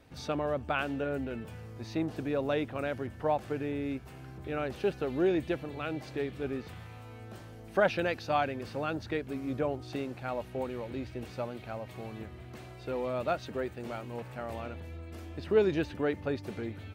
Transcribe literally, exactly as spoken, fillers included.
Some are abandoned and there seems to be a lake on every property. You know, it's just a really different landscape that is fresh and exciting. It's a landscape that you don't see in California, or at least in Southern California. So uh, that's the great thing about North Carolina. It's really just a great place to be.